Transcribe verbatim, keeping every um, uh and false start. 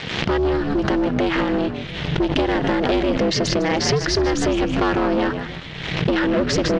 Ja mitä me tehdään, niin me kerätään erityisesti näin syksynä siihen varoja ihan yksityisesti